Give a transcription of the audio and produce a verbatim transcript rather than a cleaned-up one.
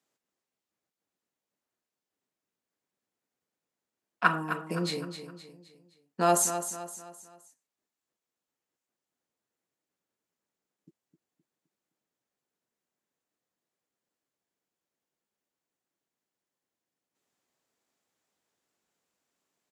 Ah, entendi. Nossa.